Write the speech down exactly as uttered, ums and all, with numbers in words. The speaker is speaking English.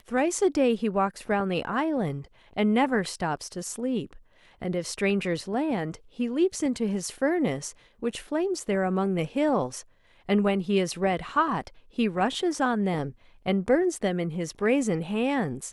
Thrice a day he walks round the island, and never stops to sleep. And if strangers land, he leaps into his furnace, which flames there among the hills. And when he is red hot, he rushes on them, and burns them in his brazen hands.